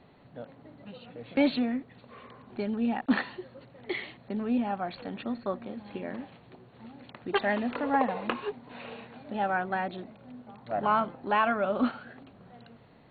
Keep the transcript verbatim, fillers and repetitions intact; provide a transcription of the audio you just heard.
No. Fisher. Fisher. Then we have then we have our central focus here. We turn this around. We have our lag lateral